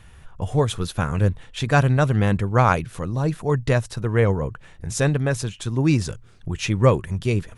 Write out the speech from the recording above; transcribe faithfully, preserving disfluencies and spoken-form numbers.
A horse was found, and she got another man to ride for life or death to the railroad and send a message to Louisa, which she wrote and gave him.